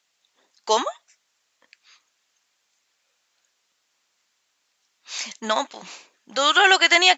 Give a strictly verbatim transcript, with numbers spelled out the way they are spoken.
¿Cómo? No, pues. Duró lo que tenía